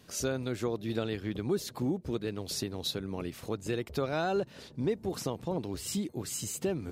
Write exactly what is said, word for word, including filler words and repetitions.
Aujourd'hui dans les rues de Moscou pour dénoncer non seulement les fraudes électorales, mais pour s'en prendre aussi au système